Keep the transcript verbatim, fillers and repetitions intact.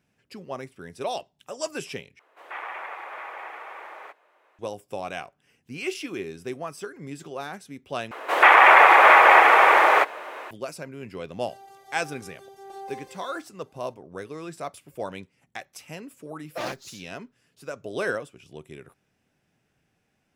to one experience at all. I love this change. Well thought out. The issue is they want certain musical acts to be playing less time to enjoy them all. As an example, the guitarist in the pub regularly stops performing at ten forty-five p m so that Boleros, which is located